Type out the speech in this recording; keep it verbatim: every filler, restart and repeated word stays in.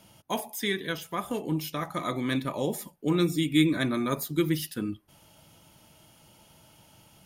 Oft zählt er schwache und starke Argumente auf, ohne sie gegeneinander zu gewichten.